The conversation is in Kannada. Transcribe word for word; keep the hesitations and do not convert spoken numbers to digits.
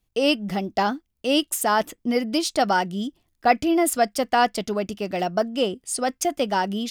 ಏಕ್ ಘಂಟಾ, ಏಕ್ ಸಾಥ್ ನಿರ್ದಿಷ್ಟವಾಗಿ ಕಠಿಣ ಸ್ವಚ್ಛತಾ ಚಟುವಟಿಕೆಗಳ ಬಗ್ಗೆ ಸ್ವಚ್ಛತೆಗಾಗಿ